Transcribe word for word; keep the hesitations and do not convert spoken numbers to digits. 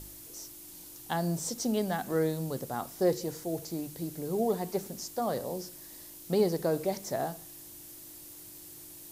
And sitting in that room with about thirty or forty people who all had different styles, me as a go-getter,